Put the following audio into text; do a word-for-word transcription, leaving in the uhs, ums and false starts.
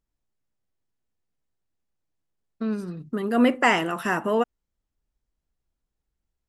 อืมมันก็ไม่แปลกหรอกค่ะเพราะว่า